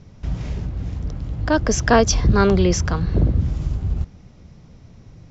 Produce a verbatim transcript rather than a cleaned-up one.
как искать на английском